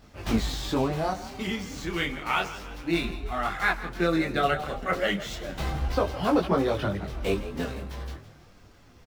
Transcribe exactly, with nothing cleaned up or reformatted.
He's suing us? He's suing us? We are a half a billion dollar corporation. So, how much money y'all trying to get? Eight million.